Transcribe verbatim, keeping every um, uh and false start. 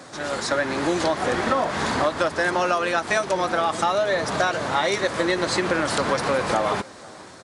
Sobre ningún concepto. Nosotros tenemos la obligación como trabajadores de estar ahí defendiendo siempre nuestro puesto de trabajo.